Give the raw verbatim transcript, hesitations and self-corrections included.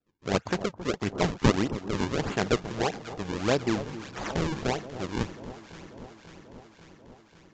La préfecture est installée dans les anciens bâtiments de l'abbaye saint-Jean de Lyon.